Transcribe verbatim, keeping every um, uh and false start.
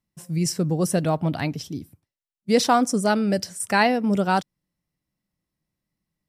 wie es für Borussia Dortmund eigentlich lief. Wir schauen zusammen mit Sky-Moderator